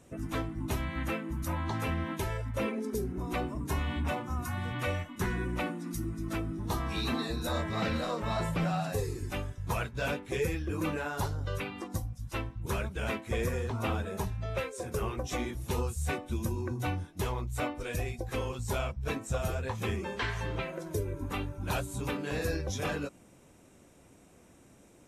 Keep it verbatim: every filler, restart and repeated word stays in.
Lova, lova stai, guarda che luna, guarda che mare, se non ci fossi tu non saprei cosa pensare. Hey, lassù nel cielo